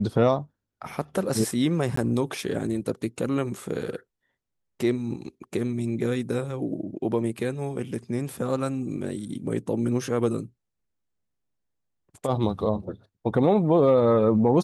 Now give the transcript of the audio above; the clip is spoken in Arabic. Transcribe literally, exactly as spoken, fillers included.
دفاع. حتى الاساسيين ما يهنوكش، يعني انت بتتكلم في كيم كيم من جاي ده واوباميكانو، الاتنين فعلا ما, ي... ما يطمنوش ابدا. فاهمك اه. وكمان ب- ببص